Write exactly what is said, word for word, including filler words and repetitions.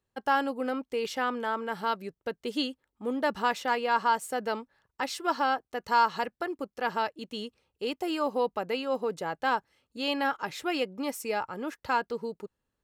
पर्वतानुगुणं तेषां नाम्नः व्युत्पत्तिः, मुण्डभाषायाः सदम्, अश्वः तथा हर्पन् पुत्रः इति एतयोः पदयोः जाता, येन अश्वयज्ञस्य अनुष्ठातुः पुत्रः